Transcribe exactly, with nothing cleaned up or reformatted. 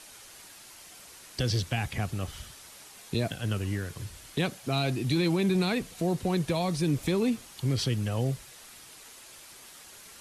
Does his back have enough? Yeah, another year in him. Yep. Uh, do they win tonight? Four point dogs in Philly. I'm gonna say no.